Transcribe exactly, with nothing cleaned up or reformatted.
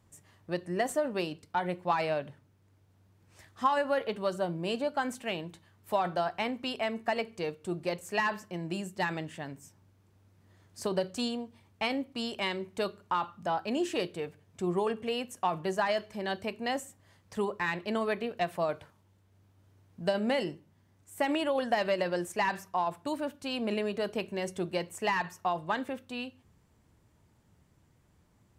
with lesser weight are required. However, it was a major constraint for the N P M collective to get slabs in these dimensions. So the team N P M took up the initiative to roll plates of desired thinner thickness through an innovative effort. The mill semi-rolled the available slabs of two hundred fifty millimeter thickness to get slabs of one hundred fifty